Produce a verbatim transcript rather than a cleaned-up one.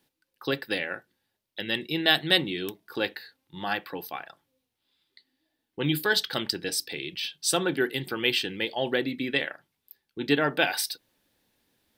click there, and then in that menu, click My Profile. When you first come to this page, some of your information may already be there. We did our best